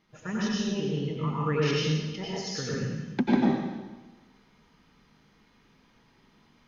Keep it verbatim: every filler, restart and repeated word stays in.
French Navy in Operation Jetstream.